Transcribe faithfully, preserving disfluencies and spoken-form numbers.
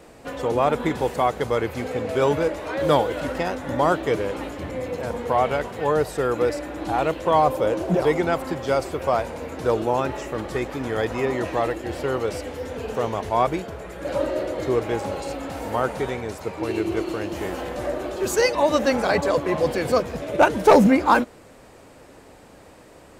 So a lot of people talk about if you can build it. No, if you can't market it, a product or a service at a profit yeah. big enough to justify the launch from taking your idea, your product, your service from a hobby to a business. Marketing is the point of differentiation. You're saying all the things I tell people too, so that tells me I'm